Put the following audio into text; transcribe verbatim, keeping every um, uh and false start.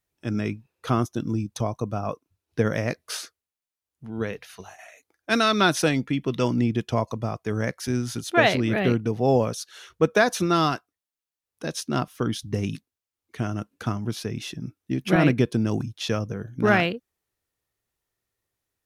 and they constantly talk about their ex, red flag. And I'm not saying people don't need to talk about their exes, especially right, if right. they're divorced, but that's not, that's not first date kind of conversation. You're trying right. to get to know each other. Not, right.